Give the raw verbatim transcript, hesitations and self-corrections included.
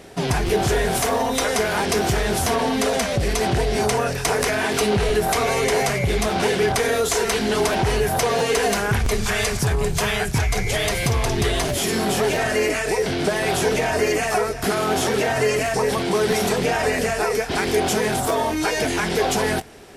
I can transform you, I can transform you. Anything you want, I got, I can get it for you. I get my baby girl, so you know I did it for you. I can trans, I can trans, I can transform you. Shoes, you got it, bags, you got it, cars, you got it, money, you got it. I can, I can transform, I can, I can transform.